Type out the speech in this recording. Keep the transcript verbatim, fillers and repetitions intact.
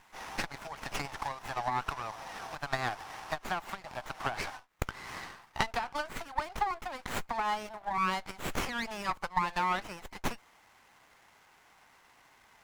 to be forced to change clothes in a locker room with a man. That's not freedom, that's oppression. And Douglas, he went on to explain why this tyranny of the minorities,